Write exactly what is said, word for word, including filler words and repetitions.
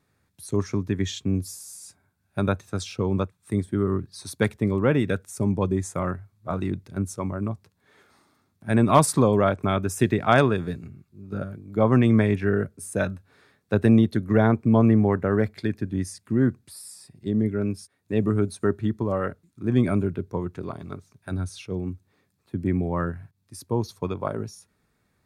social divisions, and that it has shown that things we were suspecting already, that some bodies are valued and some are not. And in Oslo right now, the city I live in, the governing mayor said that they need to grant money more directly to these groups, immigrants, neighborhoods where people are living under the poverty line, and has shown to be more disposed for the virus.